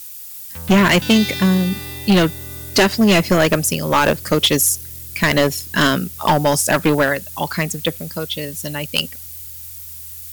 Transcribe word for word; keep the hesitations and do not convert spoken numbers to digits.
Yeah, I think, um, you know, definitely I feel like I'm seeing a lot of coaches kind of um, almost everywhere, all kinds of different coaches. And I think